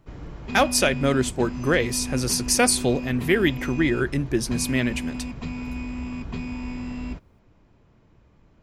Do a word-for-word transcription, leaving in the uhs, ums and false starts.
Outside motorsport, Grace has a successful and varied career in business management.